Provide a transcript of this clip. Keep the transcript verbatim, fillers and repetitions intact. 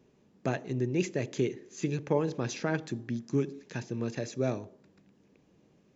But in the next decade, Singaporeans must strive to be good customers as well.